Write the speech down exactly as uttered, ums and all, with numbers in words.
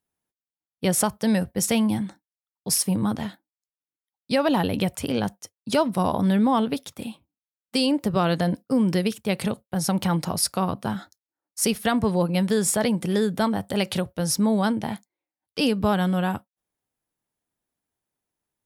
Jag satte mig upp i sängen och svimmade. Jag vill här lägga till att jag var normalviktig. Det är inte bara den underviktiga kroppen som kan ta skada. Siffran på vågen visar inte lidandet eller kroppens mående. Det är bara några